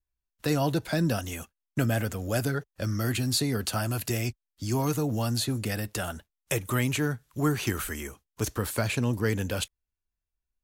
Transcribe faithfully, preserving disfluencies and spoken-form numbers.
They all depend on you. No matter the weather, emergency, or time of day, you're the ones who get it done. At Grainger, we're here for you with professional-grade industrial